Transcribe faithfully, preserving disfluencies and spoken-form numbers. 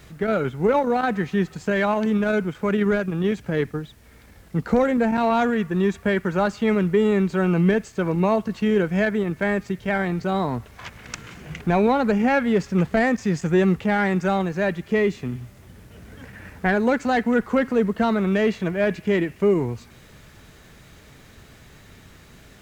goes. Will Rogers used to say all he knowed was what he read in the newspapers. According to how I read the newspapers, us human beings are in the midst of a multitude of heavy and fancy carryings-on. Now, one of the heaviest and the fanciest of them carryings-on is education. And it looks like we're quickly becoming a nation of educated fools.